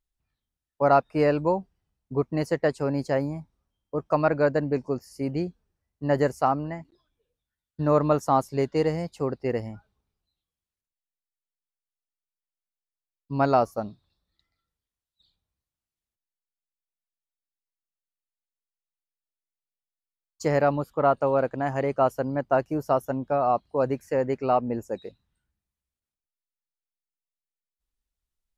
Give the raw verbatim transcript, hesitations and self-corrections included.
और आपकी एल्बो घुटने से टच होनी चाहिए और कमर गर्दन बिल्कुल सीधी, नज़र सामने। नॉर्मल सांस लेते रहें, छोड़ते रहें। मलासन। चेहरा मुस्कुराता हुआ रखना है हर एक आसन में, ताकि उस आसन का आपको अधिक से अधिक लाभ मिल सके।